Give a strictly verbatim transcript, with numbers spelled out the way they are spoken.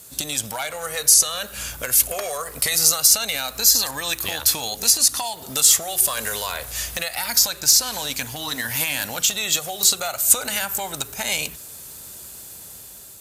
You can use bright overhead sun, or in case it's not sunny out, this is a really cool yeah. tool. This is called the Swirl Finder light, and it acts like the sun, only you can hold in your hand. What you do is you hold this about a foot and a half over the paint,